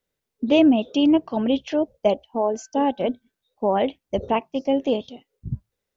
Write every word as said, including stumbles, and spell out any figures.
They met in a comedy troupe that Hall started, called The Practical Theatre.